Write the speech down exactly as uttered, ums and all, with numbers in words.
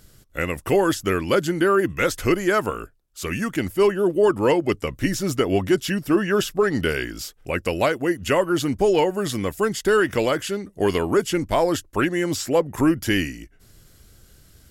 And of course, their legendary best hoodie ever. So you can fill your wardrobe with the pieces that will get you through your spring days, like the lightweight joggers and pullovers in the French Terry collection or the rich and polished premium Slub Crew tee.